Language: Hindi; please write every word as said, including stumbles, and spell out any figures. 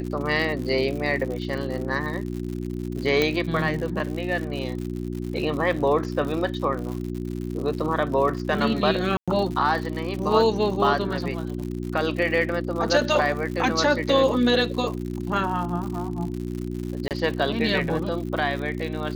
तुम्हें जेई में एडमिशन लेना है, जेई की पढ़ाई तो करनी करनी है, लेकिन भाई बोर्ड्स कभी मत छोड़ना, क्योंकि तुम्हारा बोर्ड्स का नंबर आज नहीं बहुत बाद में भी, कल के डेट में तुम अगर प्राइवेट यूनिवर्सिटी, अच्छा तो मेरे को हाँ हाँ हाँ हाँ जैसे कल के डेट में तुम प्राइवेट यूनिवर्सिटी